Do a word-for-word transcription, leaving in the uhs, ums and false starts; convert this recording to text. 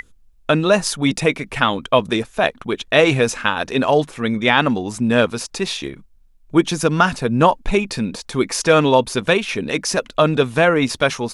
unless we take account of the effect which A has had in altering the animal's nervous tissue, which is a matter not patent to external observation except under very special